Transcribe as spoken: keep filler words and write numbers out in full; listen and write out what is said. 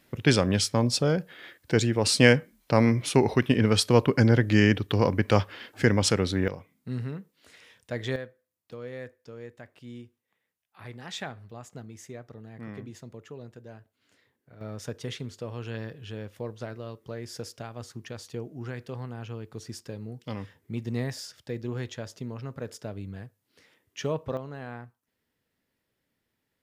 pro ty zaměstnance, kteří vlastně tam jsou ochotní investovat tu energii do toho, aby ta firma se rozvíjela. Mm-hmm. Takže to je, to je taký aj naša vlastná misia pro ne, ako mm. keby som počul, len teda uh, sa teším z toho, že, že Forbes Ideal Place sa stáva súčasťou už aj toho nášho ekosystému. Ano. My dnes v tej druhej časti možno predstavíme, čo pro ne